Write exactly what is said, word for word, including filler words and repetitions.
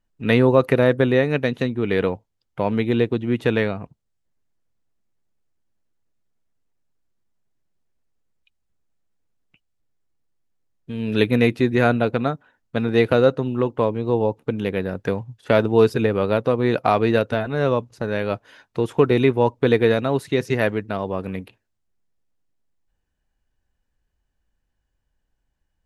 नहीं होगा किराए पे ले आएंगे, टेंशन क्यों ले रहे हो? टॉमी के लिए कुछ भी चलेगा। हम्म, लेकिन एक चीज ध्यान रखना, मैंने देखा था तुम लोग टॉमी को वॉक पे नहीं लेके जाते हो, शायद वो इसे ले भागा, तो अभी आ भी जाता है ना जब वापस आ जाएगा, तो उसको डेली वॉक पे लेके जाना, उसकी ऐसी हैबिट ना हो भागने की।